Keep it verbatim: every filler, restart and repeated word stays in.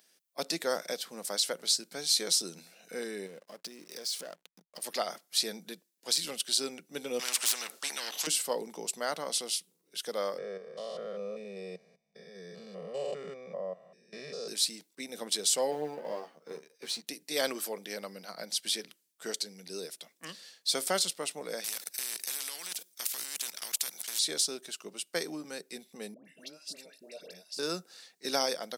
Og det gør, at hun har faktisk svært ved at sidde på passagersiden. Øh, og det er svært at forklare, siger han, lidt præcis, hvor hun skal sidde, men det er noget, man skal sidde med ben over kryds for at undgå smerter, og så skal der øh, jeg vil sige, benene kommer til at sove, og øh, jeg vil sige, det, det er en udfordring det her, når man har en speciel kørestilling, man leder efter. Mm. Så første spørgsmål er her, øh, er det lovligt at forøge den afstand, passagersædet kan skubbes bagud med, enten med en sæde, eller har I andre